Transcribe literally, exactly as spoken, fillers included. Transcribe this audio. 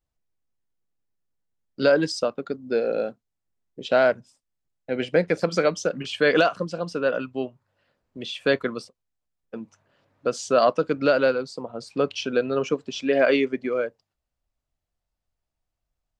لا لسه اعتقد، مش عارف. هي مش باين كانت خمسة خمسة، مش فاكر. لا خمسة خمسة ده الألبوم، مش فاكر بس امتى. بس اعتقد لا لا لا، لسه ما حصلتش لان انا ما شفتش ليها اي فيديوهات.